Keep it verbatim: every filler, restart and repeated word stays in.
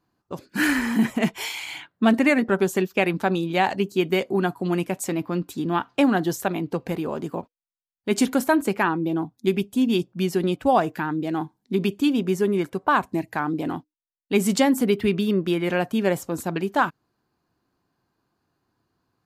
Mantenere il proprio self-care in famiglia richiede una comunicazione continua e un aggiustamento periodico. Le circostanze cambiano, gli obiettivi e i bisogni tuoi cambiano, gli obiettivi e i bisogni del tuo partner cambiano, le esigenze dei tuoi bimbi e le relative responsabilità.